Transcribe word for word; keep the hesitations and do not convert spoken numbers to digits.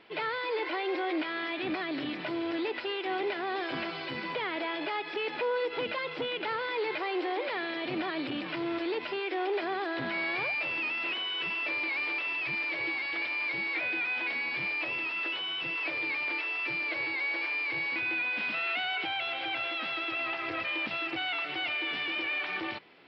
ডাল ভাঙ্গো নার মালি ফুল ছেড়ো না, চারা গাছে ফুল ফুটাছে, ডাল ভাঙ্গো নার মালি ফুল ছেড়ো না।